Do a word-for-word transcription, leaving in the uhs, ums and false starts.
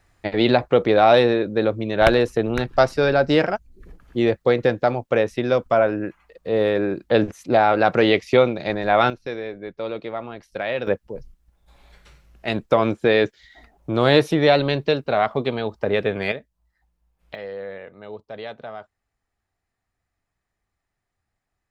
medir las propiedades de los minerales en un espacio de la Tierra y después intentamos predecirlo para el- el- el- la, la proyección en el avance de, de todo lo que vamos a extraer después. Entonces, no es idealmente el trabajo que me gustaría tener. Eh, me gustaría trabajar